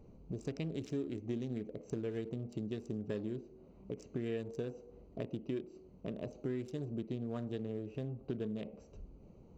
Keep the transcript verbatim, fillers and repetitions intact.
The second issue is dealing with accelerating changes in values, experiences, attitudes, and aspirations between one generation to the next.